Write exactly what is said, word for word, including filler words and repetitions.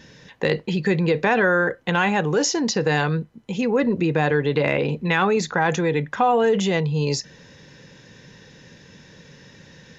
that he couldn't get better, and I had listened to them, he wouldn't be better today. Now he's graduated college and he's